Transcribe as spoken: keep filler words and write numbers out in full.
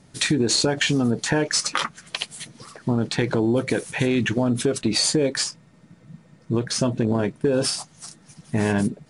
to the section on the text. I want to take a look at page one fifty-six. Looks something like this, and